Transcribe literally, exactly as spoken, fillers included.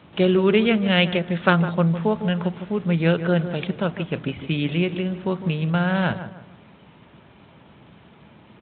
แกรู้ได้ยังไงแกไปฟังคนพวกนั้นเขาพูดมาเยอะเกินไปหรือเปล่าแกอย่าไปซีเรียสเรื่องพวกนี้มาก